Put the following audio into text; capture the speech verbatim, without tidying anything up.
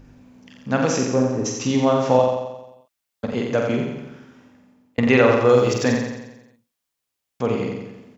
Number sequence is T one four eight W and date of birth is twenty forty-eight.